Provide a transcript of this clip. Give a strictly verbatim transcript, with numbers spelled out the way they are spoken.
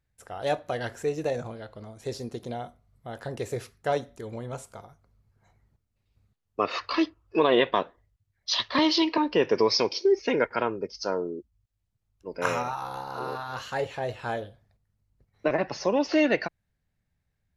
ですか？やっぱ学生時代の方がこの精神的な、まあ、関係性深いって思いますか？まあ、深いものはやっぱ、社会人関係ってどうしても金銭が絡んできちゃうので、こああー、はいはいはい。う、だからやっぱそのせいで